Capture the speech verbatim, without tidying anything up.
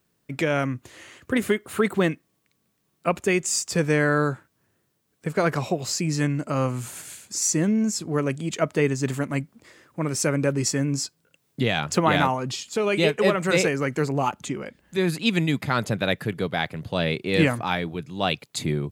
like um, pretty fre- frequent updates to their. They've got like a whole season of sins where like each update is a different like one of the seven deadly sins. Yeah, to my yeah. knowledge. So like yeah, it, what I'm trying they, to say is like there's a lot to it. There's even new content that I could go back and play if yeah. I would like to.